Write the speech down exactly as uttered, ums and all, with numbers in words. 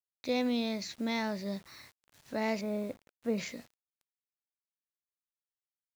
Damien smells a fatty fish.